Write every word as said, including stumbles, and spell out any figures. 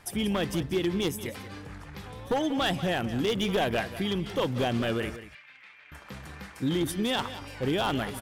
С фильма «Теперь вместе». Hold My Hand, Леди Гага, фильм Top Gun Maverick. Lift Me Up, Риhanna.